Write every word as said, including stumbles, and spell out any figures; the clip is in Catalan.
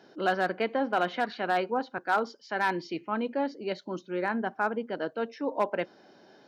Les arquetes de la xarxa d'aigües fecals seran sifòniques i es construiran de fàbrica de totxo o prefab.